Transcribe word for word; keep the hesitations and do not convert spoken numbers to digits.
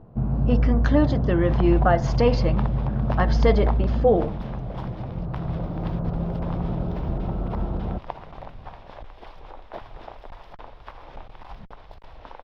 He concluded the review by stating, "I've said it before.